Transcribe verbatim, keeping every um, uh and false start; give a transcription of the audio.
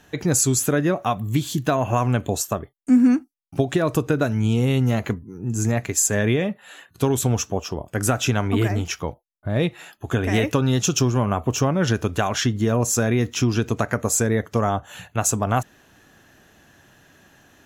pekne sústredil a vychytal hlavné postavy. Mhm. Pokiaľ to teda nie je nejaké, z nejakej série, ktorú som už počúval, tak začínam okay. jedničkou. Hej? Pokiaľ okay. je to niečo, čo už mám napočúvané, že je to ďalší diel série, či už je to taká tá séria, ktorá na seba nas...